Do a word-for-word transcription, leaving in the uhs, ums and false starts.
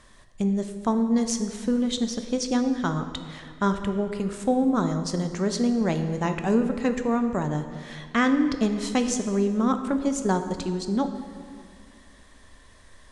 In the fondness and foolishness of his young heart, after walking four miles in a drizzling rain without overcoat or umbrella, and in face of a remark from his love that he was not